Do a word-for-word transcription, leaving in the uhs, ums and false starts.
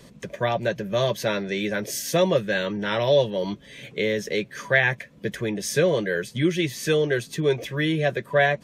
the problem that develops on these, on some of them, not all of them, is a crack between the cylinders. Usually cylinders two and three have the crack.